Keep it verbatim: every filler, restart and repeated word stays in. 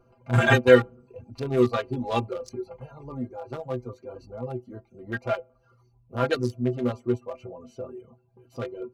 And there, Jimmy was like, he loved us. He was like, man, I love you guys. I don't like those guys. And I like your your type. Now I got this Mickey Mouse wristwatch I want to sell you. It's like a